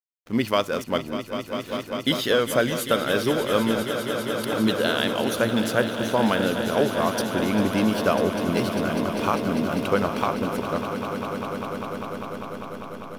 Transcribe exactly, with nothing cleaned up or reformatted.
Für mich war es erstmal gut. Ich äh, verließ dann also ähm, mit äh, einem ausreichenden Zeitpuffer meine Grauratskollegen, mit denen ich da auch die Nächte in einem Apartment, in einem tollen Apartment verbracht habe.